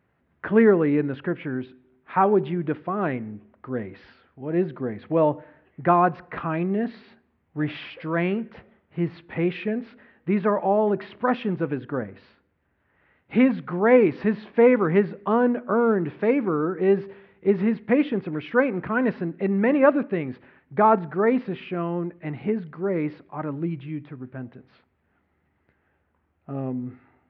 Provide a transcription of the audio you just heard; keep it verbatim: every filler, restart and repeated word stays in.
clearly in the Scriptures, how would you define grace? What is grace? Well, God's kindness, restraint, His patience, these are all expressions of His grace. His grace, His favor, His unearned favor is, is His patience and restraint and kindness and, and many other things. God's grace is shown, and His grace ought to lead you to repentance. Um,